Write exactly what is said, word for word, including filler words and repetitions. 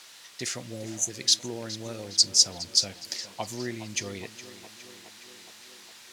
different ways of exploring worlds and so on. So I've really enjoyed it.